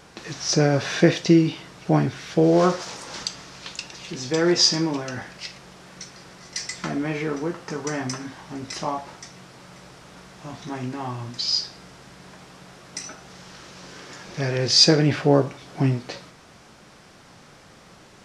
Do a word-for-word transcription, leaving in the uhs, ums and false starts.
It's uh, fifty point four. It's very similar. If I measure with the rim on top of my knobs, that is seventy-four point